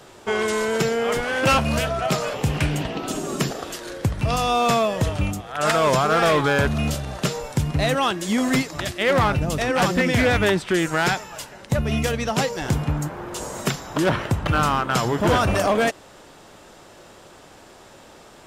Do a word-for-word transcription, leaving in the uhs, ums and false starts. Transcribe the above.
Oh. I don't know. I don't know, man. Aaron, you read. Yeah, Aaron. Yeah, Aaron, I think you have a history in rap. Yeah, but you gotta be the hype man. Yeah. No, no, we're Come good. Come on, okay.